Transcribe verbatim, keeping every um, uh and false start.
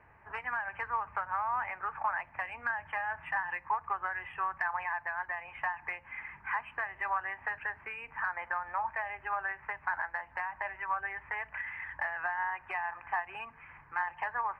بین مراکز استان‌ها امروز خنک‌ترین مرکز شهر کرد گزارش شد. دمای حداقل در این شهر به هشت درجه بالای صفر رسید، همدان نه درجه بالای صفر، فنندج ده درجه بالای صفر و گرمترین مرکز